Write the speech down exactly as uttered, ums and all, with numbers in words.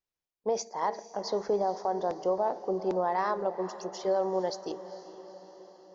Més tard, el seu fill Alfons el Jove continuarà amb la construcció del monestir.